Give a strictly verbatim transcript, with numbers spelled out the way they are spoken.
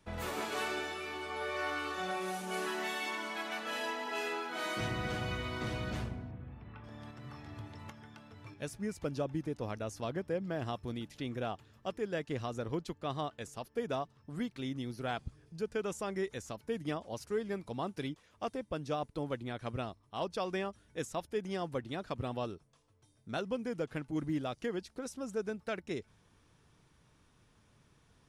S B S Punjabi ਤੇ ਤੁਹਾਡਾ ਸਵਾਗਤ ਹੈ। ਮੈਂ ਹਾਂ ਪੁਨੀਤ ਢਿੰਗਰਾ ਅਤੇ ਲੈ ਕੇ ਹਾਜ਼ਰ ਹੋ ਚੁੱਕਾ ਹਾਂ ਇਸ ਹਫ਼ਤੇ ਦਾ ਵੀਕਲੀ ਨਿਊਜ਼ ਰੈਪ, ਜਿੱਥੇ ਦੱਸਾਂਗੇ ਇਸ ਹਫ਼ਤੇ ਦੀਆਂ ਆਸਟ੍ਰੇਲੀਅਨ ਕੌਮਾਂਤਰੀ ਅਤੇ ਪੰਜਾਬ ਤੋਂ ਵੱਡੀਆਂ ਖਬਰਾਂ। ਆਓ ਚੱਲਦੇ ਹਾਂ ਇਸ ਹਫ਼ਤੇ ਦੀਆਂ ਵੱਡੀਆਂ ਖਬਰਾਂ ਵੱਲ। ਮੈਲਬਨ ਦੇ ਦੱਖਣ ਪੂਰਬੀ ਇਲਾਕੇ ਵਿੱਚ ਕ੍ਰਿਸਮਸ ਦੇ ਦਿਨ ਤੜਕੇ